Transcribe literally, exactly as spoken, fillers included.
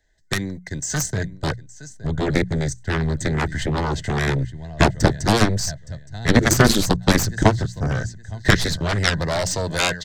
been consistent, but we'll go deep in these tournaments and after she won Australia and have tough times. Maybe this is just a place of comfort for her because she's won here, but also that